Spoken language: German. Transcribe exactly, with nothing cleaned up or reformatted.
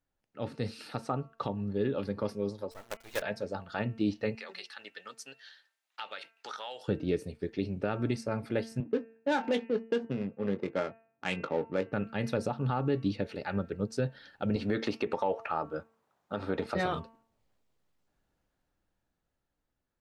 auf den Versand kommen will, auf den kostenlosen Versand, da tue ich halt ein, zwei Sachen rein, die ich denke, okay, ich kann die benutzen, aber ich brauche die jetzt nicht wirklich. Und da würde ich sagen, vielleicht sind das, ja, vielleicht ist das ein unnötiger Einkauf, weil ich dann ein, zwei Sachen habe, die ich halt vielleicht einmal benutze, aber nicht wirklich gebraucht habe. Einfach für den Versand. Ja.